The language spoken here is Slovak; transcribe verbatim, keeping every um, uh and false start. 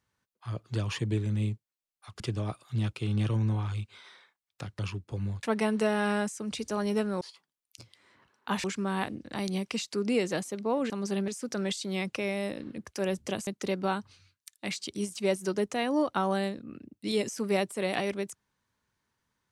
a ďalšie byliny, ak tie do nejakej nerovnováhy, tak môžu pomôcť. Ashwagandha som čítala nedávno. Až už má aj nejaké štúdie za sebou. Samozrejme, sú tam ešte nejaké, ktoré teraz treba ešte ísť viac do detailu, ale je, sú viaceré ajurvédske